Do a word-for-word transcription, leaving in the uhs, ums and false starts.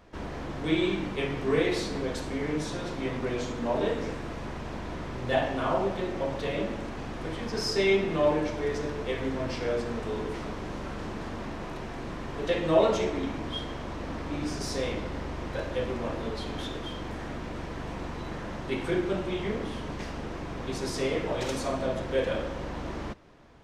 We embrace new experiences, we embrace knowledge that now we can obtain, which is the same knowledge base that everyone shares in the world. The technology we use is the same that everyone else uses. The equipment we use is the same or even sometimes better